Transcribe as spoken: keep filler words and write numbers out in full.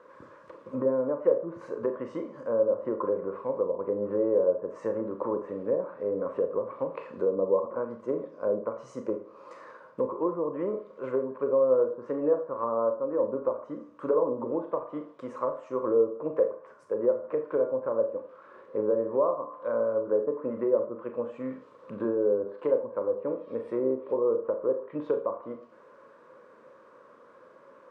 Bien, merci à tous d'être ici. Euh, merci au Collège de France d'avoir organisé euh, cette série de cours et de séminaires. Et merci à toi, Franck, de m'avoir invité à y participer. Donc aujourd'hui, je vais vous présenter, ce séminaire sera scindé en deux parties. Tout d'abord, une grosse partie qui sera sur le contexte, c'est-à-dire qu'est-ce que la conservation. Et vous allez le voir, euh, vous avez peut-être une idée un peu préconçue de ce qu'est la conservation, mais c'est, ça peut être qu'une seule partie